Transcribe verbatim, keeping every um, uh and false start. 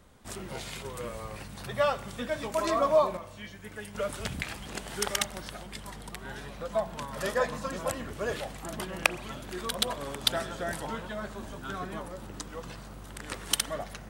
Les gars, les gars disponibles là-bas. Si j'ai des cailloux là, je vais pas l'approcher. Les gars qui sont disponibles, venez. Les autres, c'est un gant. Ceux qui restent sur le terrain, voilà.